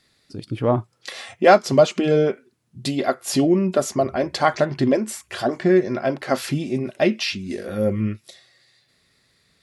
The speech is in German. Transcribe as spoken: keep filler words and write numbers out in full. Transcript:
Das ist echt nicht wahr. Ja, zum Beispiel die Aktion, dass man einen Tag lang Demenzkranke in einem Café in Aichi ähm,